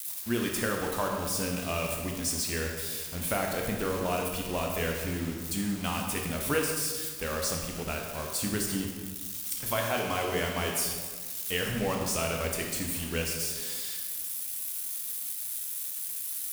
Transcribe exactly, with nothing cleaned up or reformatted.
really terrible cardinal sin of weaknesses here. In fact, I think there are a lot of people out there who do not take enough risks. There are some people that are too risky. If I had it my way, I might err more on the side of I take too few risks.